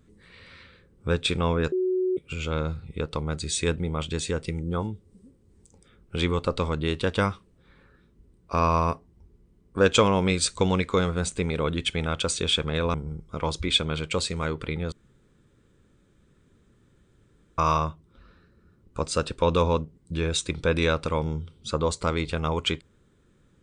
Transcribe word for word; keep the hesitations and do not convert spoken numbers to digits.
Väčšinou je, že je to medzi siedmym až desiatym dňom života toho dieťaťa a väčšinou my komunikujeme s tými rodičmi najčastejšie mailom, rozpíšeme, že čo si majú priniesť a v podstate po dohode s tým pediatrom sa dostavíte na určitý